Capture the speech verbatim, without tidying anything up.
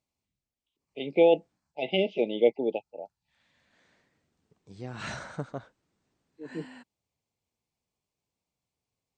勉強大変ですよね、医学部だったら。いやー